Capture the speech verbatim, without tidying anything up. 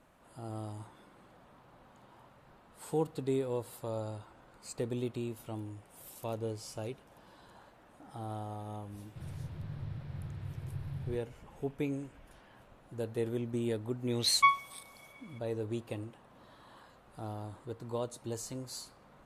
uh, fourth day of uh, stability from father's side. Um, we are hoping that there will be a good news by the weekend. Uh, with God's blessings,